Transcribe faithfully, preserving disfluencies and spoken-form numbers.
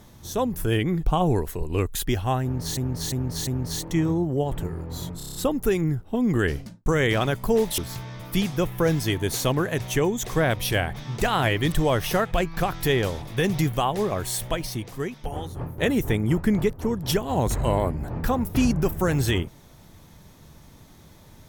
Something powerful lurks behind sin, sin, sin, still waters. Something hungry. Prey on a cold. Feed the frenzy this summer at Joe's Crab Shack. Dive into our Shark Bite cocktail, then devour our spicy great balls. Anything you can get your jaws on. Come feed the frenzy.